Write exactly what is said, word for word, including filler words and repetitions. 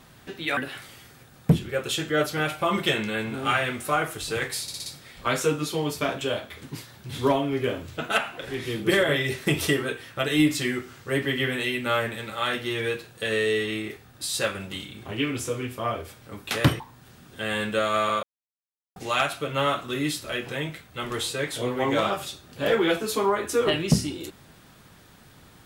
Shipyard. We got the Shipyard Smash Pumpkin, and no. I am five for six. I said this one was Fat Jack. Wrong again. Barry gave it an eighty-two, Rapier gave it an eighty-nine, and I gave it a seventy. I gave it a seventy-five. Okay. And uh, last but not least, I think, number six, what do we got? Left. Hey, we got this one right too. Have you seen